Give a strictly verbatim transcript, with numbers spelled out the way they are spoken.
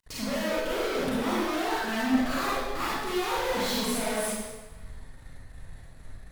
She says,